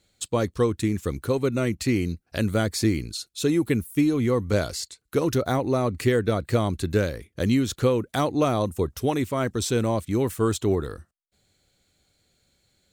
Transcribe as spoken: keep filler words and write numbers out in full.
spike protein from COVID nineteen and vaccines so you can feel your best. Go to out loud care dot com today and use code OUTLOUD for twenty-five percent off your first order.